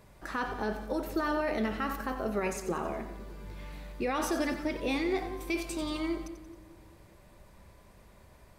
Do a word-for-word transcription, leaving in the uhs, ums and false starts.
cup of oat flour and a half cup of rice flour. You're also going to put in fifteen